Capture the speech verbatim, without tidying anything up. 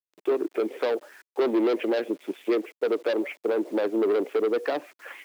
portanto são condimentos mais do que suficientes para estarmos perante mais uma grande feira da C A F,